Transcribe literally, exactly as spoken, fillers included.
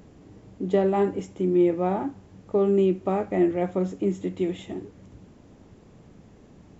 Jalan Istimewa, Colney Park and Raffles Institution.